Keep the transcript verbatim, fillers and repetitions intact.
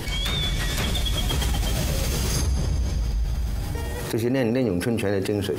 这些练练咏春拳的精髓，